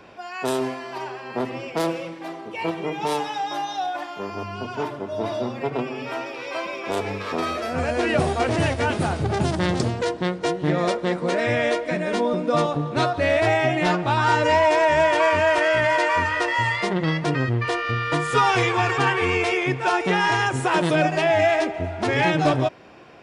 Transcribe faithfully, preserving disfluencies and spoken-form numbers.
Yo te juré que en el mundo no tenía padre. Soy hermanito y esa suerte me tocó.